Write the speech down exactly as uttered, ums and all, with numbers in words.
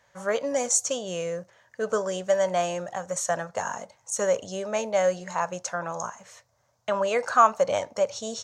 I've written this to you who believe in the name of the Son of God, so that you may know you have eternal life. And we are confident that he